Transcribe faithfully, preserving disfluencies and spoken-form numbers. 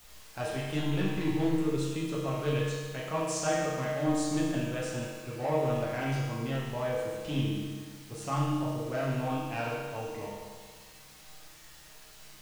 As we came limping home through the streets of our village, I caught sight of my own Smith and Wesson revolver in the hands of a mere boy of fifteen, the son of a well-known Arab outlaw.